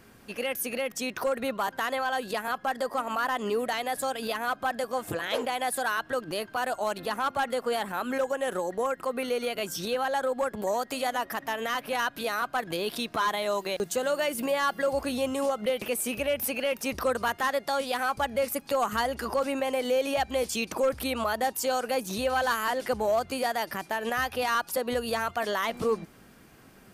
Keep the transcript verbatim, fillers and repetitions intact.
Secret secret cheat code भी बताने वाला हूँ। यहाँ पर देखो हमारा न्यू डायनासोर, यहाँ पर देखो फ्लाइंग डायनासोर आप लोग देख पा रहे हो। और यहाँ पर देखो यार हम लोगों ने रोबोट को भी ले लिया गाइस। ये वाला रोबोट बहुत ही ज्यादा खतरनाक है, आप यहाँ पर देख ही पा रहे होगे। तो चलो गाइस मैं आप लोगों को ये न्यू अपडेट के सीक्रेट सीक्रेट चीट कोड बता देता हूँ। यहाँ पर देख सकते हो हल्क को भी मैंने ले लिया अपने चीट कोड की मदद से। और गाइस ये वाला हल्क बहुत ही ज्यादा खतरनाक है, आप सभी लोग यहाँ पर लाइव प्रूफ